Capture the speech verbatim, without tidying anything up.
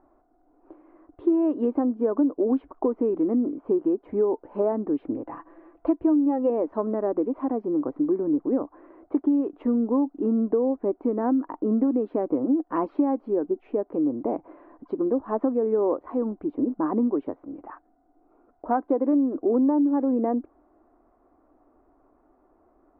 피해 예상 지역은 오십 곳에 이르는 세계 주요 해안 도시입니다. 태평양의 섬나라들이 사라지는 것은 물론이고요. 특히 중국, 인도, 베트남, 인도네시아 등 아시아 지역이 취약했는데 지금도 화석연료 사용 비중이 많은 곳이었습니다. 과학자들은 온난화로 인한